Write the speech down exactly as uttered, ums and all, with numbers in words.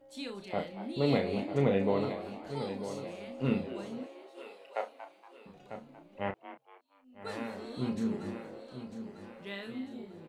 ครับไม่เหมือนไม่เหมือนเรนโบว์เนาะไม่เหมือนเรนโบว์เนาะอืมครับครับอ่าอ่าอืมอืมอืมอืม